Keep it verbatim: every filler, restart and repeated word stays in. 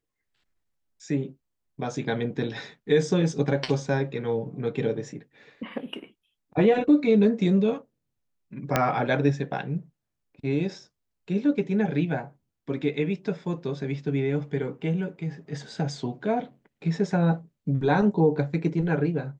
Sí, básicamente el- eso es otra cosa que no, no quiero decir. Ok. Hay algo que no entiendo para hablar de ese pan, que es, ¿qué es lo que tiene arriba? Porque he visto fotos, he visto videos, pero ¿qué es lo que es? ¿Eso es azúcar? ¿Qué es esa blanco o café que tiene arriba?